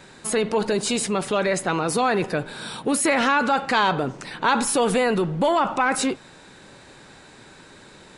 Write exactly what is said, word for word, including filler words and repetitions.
Essa importantíssima floresta amazônica, o cerrado acaba absorvendo boa parte